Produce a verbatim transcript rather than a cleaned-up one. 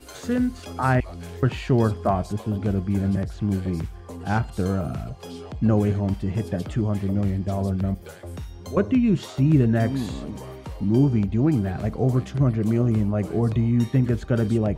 since I for sure thought this was going to be the next movie after uh, No Way Home to hit that two hundred million dollars number, what do you see the next movie doing that? Like over two hundred million? Like, or do you think it's going to be like